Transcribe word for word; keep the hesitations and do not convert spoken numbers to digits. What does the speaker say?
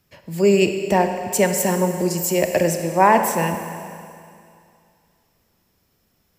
Вы так тем самым будете развиваться,